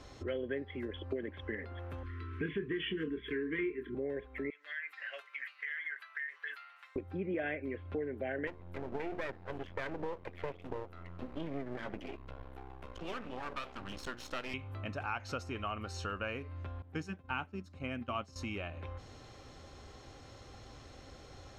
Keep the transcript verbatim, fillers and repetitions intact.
relevant to your sport experience. This edition of the survey is more streamlined to help you share your experiences with E D I in your sport environment in a way that's understandable, accessible, and easy to navigate. To learn more about the research study and to access the anonymous survey, visit athletes can dot c a.